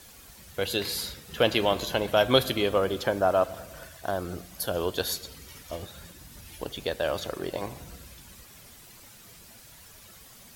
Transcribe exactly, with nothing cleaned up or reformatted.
verses twenty-one to twenty-five. Most of you have already turned that up, um, so I will just, I'll, once you get there, I'll start reading.